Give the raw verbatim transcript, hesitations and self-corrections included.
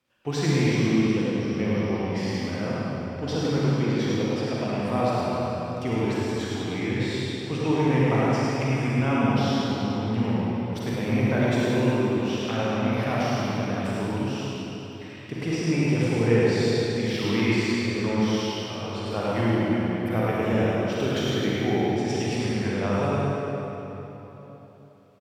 Πώς είναι η ζωή για τον νέο γονεί σήμερα, πώς αντιμετωπίζεις όλα τα σκαπανεβάσματα και όλες τις δυσκολίες, πώς μπορεί να υπάρξει ενδυνάμωση των γονιών ώστε να είναι καλοί στον ρόλο τους, αλλά να μην χάσουν τον εαυτό τους, και ποιες είναι οι διαφορές της ζωής ενός ζευγαριού με τα παιδιά στο εξωτερικό σε σχέση με την Ελλάδα.